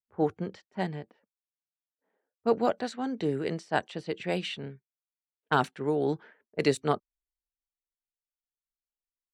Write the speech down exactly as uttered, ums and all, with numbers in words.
important tenet. But what does one do in such a situation? After all, it is not